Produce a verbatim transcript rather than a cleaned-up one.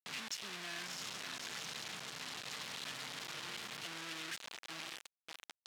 container